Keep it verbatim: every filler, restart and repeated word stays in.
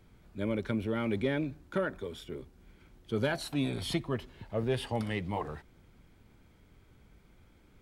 Then when it comes around again, current goes through. So that's the secret of this homemade motor.